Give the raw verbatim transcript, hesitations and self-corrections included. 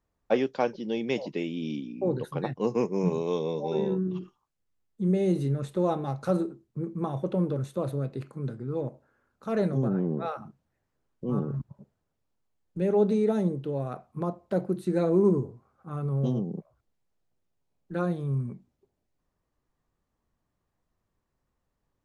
あいう感じのイメージでいいのかな。そうですね。うんうんうん、そういうんうん。うイメージの人は、まあ、数、まあ、ほとんどの人はそうやって弾くんだけど、彼の場合うんは、うん。あのメロディーラインとは全く違うあのうん。ライン